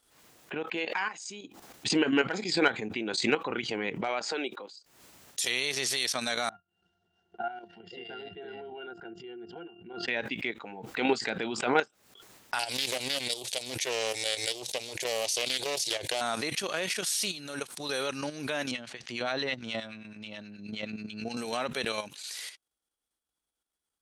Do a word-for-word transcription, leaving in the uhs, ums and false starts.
Creo que... Ah, sí. Sí, me, me parece que son argentinos. Si no, corrígeme. Babasónicos. Sí, sí, sí, son de acá. Ah, pues sí, también tienen muy buenas canciones. Bueno, no sé, a ti qué, como, ¿qué música te gusta más? A mí también me gusta mucho, me, me gusta mucho Babasónicos y acá, de hecho a ellos sí no los pude ver nunca ni en festivales ni en ni en, ni en ningún lugar, pero